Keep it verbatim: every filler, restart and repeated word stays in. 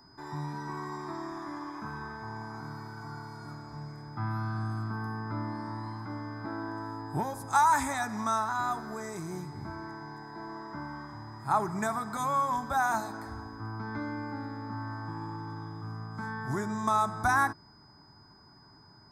Oh, if I had my way, I would never go back. With my back